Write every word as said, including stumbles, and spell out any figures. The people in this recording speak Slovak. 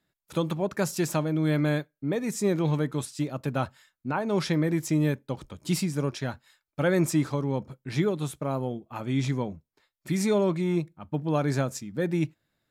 V tomto podcaste sa venujeme medicíne dlhovekosti a teda najnovšej medicíne tohto tisícročia, prevencii chorôb, životosprávou a výživou, fyziológii a popularizácii vedy